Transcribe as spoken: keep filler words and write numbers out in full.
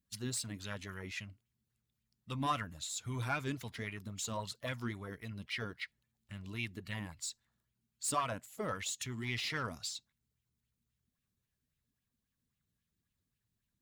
this an exaggeration? The modernists, who have infiltrated themselves everywhere in the church and lead the dance, sought at first to reassure us.